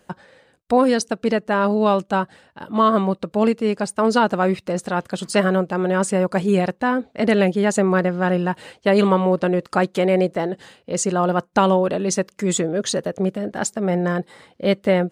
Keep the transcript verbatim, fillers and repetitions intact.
Pohjasta pidetään huolta, maahanmuuttopolitiikasta on saatava yhteiset ratkaisut. Sehän on tämmöinen asia, joka hiertää edelleenkin jäsenmaiden välillä ja ilman muuta nyt kaikkein eniten esillä olevat taloudelliset kysymykset, että miten tästä mennään eteenpäin.